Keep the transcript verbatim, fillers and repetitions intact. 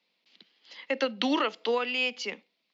эта дура в туалете